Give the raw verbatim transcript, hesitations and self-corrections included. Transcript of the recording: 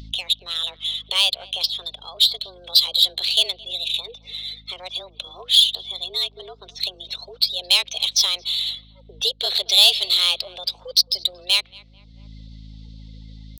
kerstmaler bij het Orkest van het Oosten. Toen was hij dus een beginnend dirigent. Hij werd heel boos, dat herinner ik me nog, want het ging niet goed. Je merkte echt zijn diepe gedrevenheid om dat goed te doen. Merk...